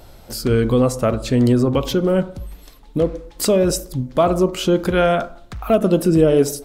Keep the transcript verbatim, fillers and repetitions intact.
go na starcie nie zobaczymy, no co jest bardzo przykre, ale ta decyzja jest